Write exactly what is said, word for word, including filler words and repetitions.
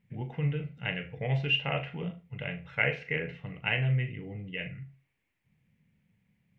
Urkunde, eine Bronzestatue und ein Preisgeld von einer Million Yen.